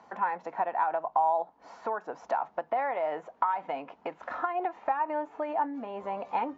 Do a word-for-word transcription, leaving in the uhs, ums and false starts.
times to cut it out of all sorts of stuff. But there it is. I think it's kind of fabulously amazing and